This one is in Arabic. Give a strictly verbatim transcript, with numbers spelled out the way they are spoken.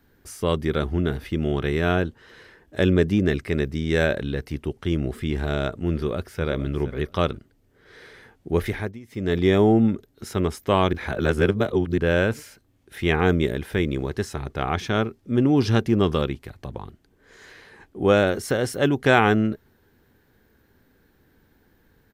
الصادرة هنا في مونريال، المدينة الكندية التي تقيم فيها منذ أكثر من ربع قرن. وفي حديثنا اليوم سنستعرض لازربا أوديداس في عام ألفين وتسعة عشر من وجهة نظرك طبعا، وسأسألك عن